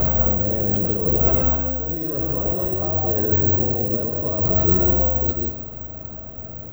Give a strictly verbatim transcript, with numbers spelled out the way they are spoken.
and manageability. Whether you're a frontline operator controlling vital processes,